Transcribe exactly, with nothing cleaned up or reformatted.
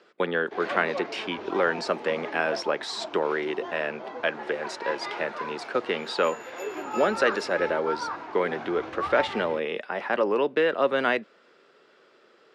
when you're we're trying to teach, learn something as like storied and advanced as Cantonese cooking. So once I decided I was going to do it professionally, I had a little bit of an idea